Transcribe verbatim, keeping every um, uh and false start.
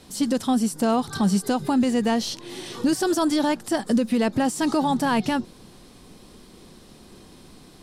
Site de Transistor, transistor point b z h. Nous sommes en direct depuis la place Saint-Corentin à Quimper.